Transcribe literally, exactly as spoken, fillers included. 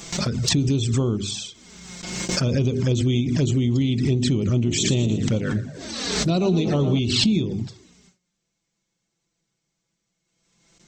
uh, to this verse uh, as we as we read into it, understand it better. Not only are we healed,